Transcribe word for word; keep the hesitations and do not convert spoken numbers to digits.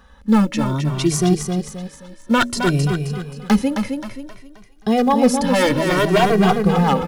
No, John, no, John she, said. she said. Not today. Not today. I think, I think, I am almost tired, and I'd rather not go out.